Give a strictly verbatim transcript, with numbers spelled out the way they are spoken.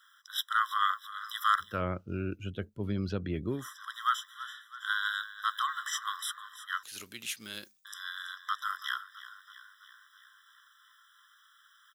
sprawa nie warta, że tak powiem, zabiegów? Ponieważ na Dolnym Śląsku, jak zrobiliśmy badania,